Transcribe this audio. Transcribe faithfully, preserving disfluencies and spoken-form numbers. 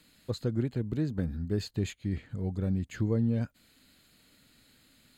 Остагрите Брисбен без тежки ограничувания